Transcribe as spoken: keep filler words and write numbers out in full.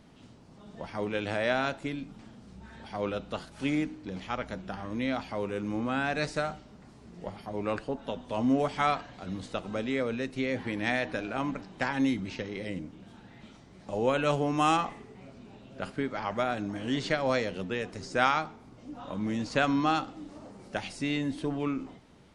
وحول الهياكل وحول التخطيط للحركة التعاونية وحول الممارسة وحول الخطة الطموحة المستقبلية، والتي هي في نهاية الأمر تعني بشيئين: أولهما تخفيف أعباء المعيشة وهي قضية الساعة، ومن ثم تحسين سبل